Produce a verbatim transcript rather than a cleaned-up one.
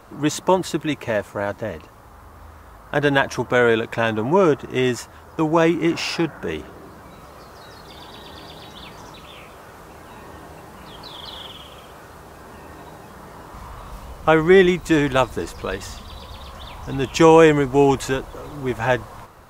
responsibly care for our dead. And a natural burial at Clarendon Wood is the way it should be. I really do love this place, and the joy and rewards that we've had